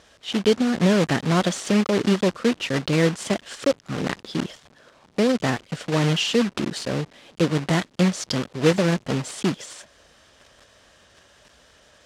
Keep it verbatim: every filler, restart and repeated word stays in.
She did not know that not a single evil creature dared set foot on that heath, or that, if one should do so, it would that instant wither up and cease.